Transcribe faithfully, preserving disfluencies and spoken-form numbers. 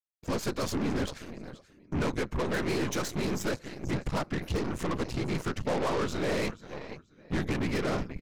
Plus, it doesn't mean there's no good programming. It just means that you plop your kid in front of a T V for twelve hours a day, you're going to get a